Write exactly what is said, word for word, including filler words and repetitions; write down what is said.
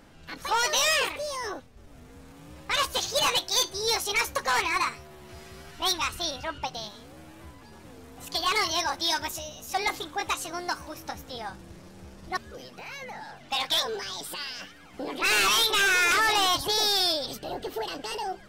¡Joder! Tío. ¿Ahora se gira de qué, tío? Si no has tocado nada. Venga, sí, rómpete. Es que ya no llego, tío. Pues eh, son los cincuenta segundos justos, tío. No. Cuidado. ¿Pero qué? Toma esa. No, ¡ah, venga! ¡Ole, sí! Espero que fuera caro.